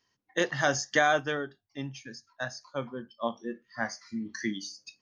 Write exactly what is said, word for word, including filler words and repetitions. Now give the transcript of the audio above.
It has gathered interest as coverage of it has increased.